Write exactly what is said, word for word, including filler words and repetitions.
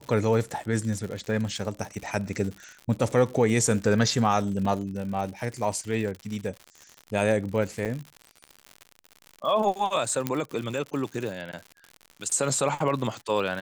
فكر اللي هو يفتح بيزنس، ما يبقاش دايما شغال تحت ايد حد كده. وانت افكارك كويسه، انت ماشي مع ال... مع ال... مع الحاجات العصريه الجديده اللي عليها اقبال، فاهم؟ اه هو اصل أنا بقول لك المجال كله كده يعني. بس انا الصراحه برضو محتار يعني.